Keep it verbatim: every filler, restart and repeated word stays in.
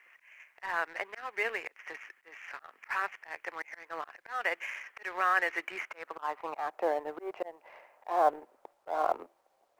Um, and now really it's this, this um, prospect, and we're hearing a lot about it, that Iran is a destabilizing actor in the region, um, um,